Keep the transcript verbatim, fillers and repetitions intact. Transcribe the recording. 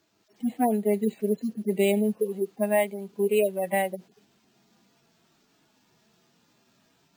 އިހާން ދެދި ފުރުސަތުގެ ބޭނުންކުރި ހިއްޕަވައިގެން ކުރިއަށް ވަޑައިގަތީ